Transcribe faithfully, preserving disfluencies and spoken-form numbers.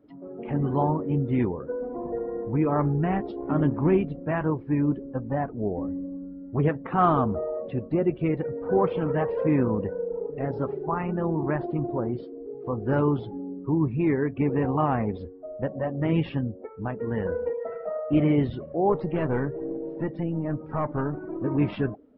can long endure. We are matched on a great battlefield of that war. We have come to dedicate a portion of that field as a final resting place for those who here give their lives that that nation might live. It is altogether fitting and proper that we should